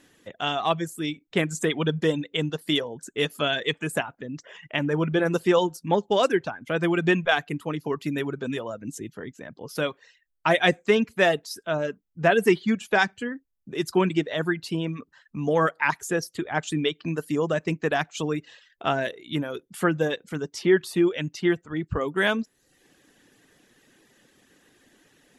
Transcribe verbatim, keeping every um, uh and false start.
Uh, obviously, Kansas State would have been in the field if uh, if this happened, and they would have been in the field multiple other times, right? They would have been back in twenty fourteen. They would have been the eleventh seed, for example. So I, I think that uh, that is a huge factor. It's going to give every team more access to actually making the field. I think that actually, uh, you know, for the for the tier two and tier three programs,